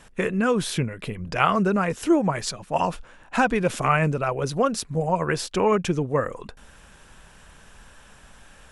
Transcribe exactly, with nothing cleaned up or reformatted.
It no sooner came down than I threw myself off, happy to find that I was once more restored to the world.